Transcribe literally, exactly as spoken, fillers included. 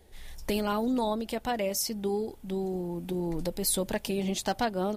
tem lá o nome que aparece do, do, do, da pessoa para quem a gente está pagando.